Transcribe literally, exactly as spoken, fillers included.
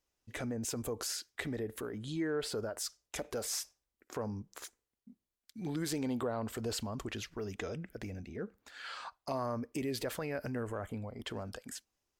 come in. Some folks committed for a year, so that's kept us from f- losing any ground for this month, which is really good at the end of the year. Um, it is definitely a, a nerve-wracking way to run things.